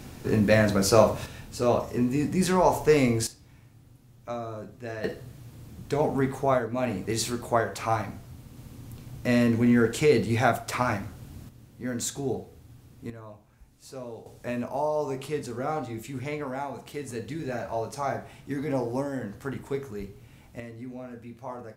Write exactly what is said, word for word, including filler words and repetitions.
in bands myself. So and th- these are all things uh, that don't require money. They just require time. And when you're a kid, you have time. You're in school, you know. So, and all the kids around you, if you hang around with kids that do that all the time, you're going to learn pretty quickly. And you want to be part of that